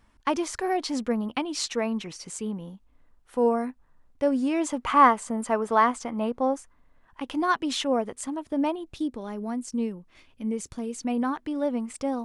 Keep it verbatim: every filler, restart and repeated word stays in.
I discourage his bringing any strangers to see me, for, though years have passed since I was last at Naples, I cannot be sure that some of the many people I once knew in this place may not be living still.